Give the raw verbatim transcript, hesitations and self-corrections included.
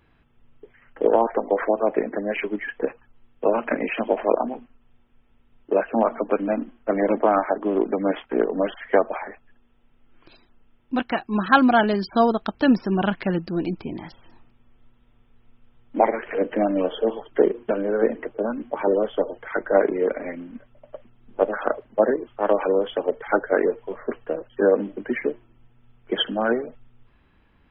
toddobaatan qofood hadda inta meesha ku jirta labaatan iyo shan qofood ama laakiin waa ka badnaan dhalinyaro badan xargooda u dhamaystay oo meesha ka baxay marka ma hal mar la soo wada qabtay mise marar kala duwan intiinaas marar kala duwan la soo qabtay dhalinyarada inta badan waxa laga soo qabtay xagga iyo baraha bari qaar waxa laga soo qabtay xagga iyo koonfurta sida Muqdisho Kismaayo